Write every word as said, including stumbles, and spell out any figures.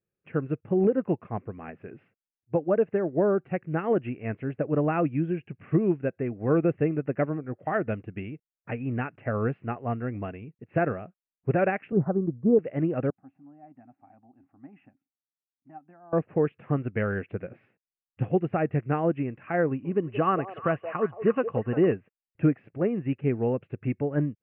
in terms of political compromises. But what if there were technology answers that would allow users to prove that they were the thing that the government required them to be, that is not terrorists, not laundering money, et cetera, without actually having to give any other personally identifiable information? Now, there are, of course, tons of barriers to this. To hold aside technology entirely, even John expressed how difficult it is to explain Z K rollups to people and